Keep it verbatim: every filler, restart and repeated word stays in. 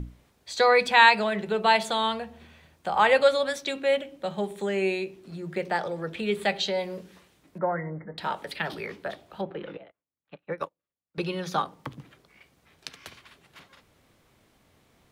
Story tag going to the goodbye song. The audio goes a little bit stupid, but hopefully you get that little repeated section going into the top. It's kind of weird, but hopefully you'll get it. Okay, here we go. Beginning of the song.